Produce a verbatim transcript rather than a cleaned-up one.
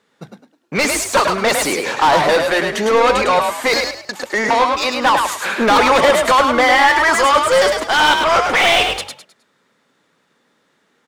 Mister Messi, I have endured your filth long enough. Now you have gone mad with all this purple paint.